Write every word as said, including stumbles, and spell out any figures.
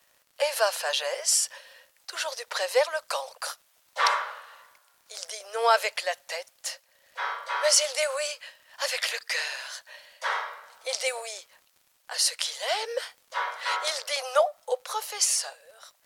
Eva Fagès, toujours du Prévert le cancre. Il dit non avec la tête, mais il dit oui avec le cœur. Il dit oui à ceux qu'il aime, il dit non au professeur.